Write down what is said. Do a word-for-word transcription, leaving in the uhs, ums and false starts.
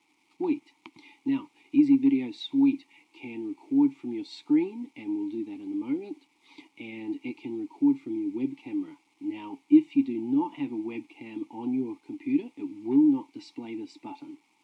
Sweet. Now, EasyVideo Suite can record from your screen, and we'll do that in a moment, and it can record from your web camera. Now, if you do not have a webcam on your computer, it will not display this button.